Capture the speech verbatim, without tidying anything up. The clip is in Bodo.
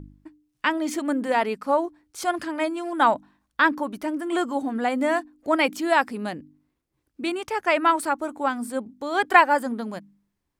आंनि सोमोन्दोआरिखौ थिसनखांनायनि उनाव आंखौ बिथांजों लोगो हमलायनो गनायथि होआखैमोन, बेनि थाखाय मावसाफोरखौ आं जोबोद रागा जोंदोंमोन!